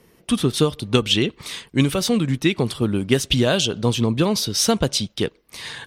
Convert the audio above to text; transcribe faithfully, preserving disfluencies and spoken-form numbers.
toutes sortes d'objets, une façon de lutter contre le gaspillage dans une ambiance sympathique.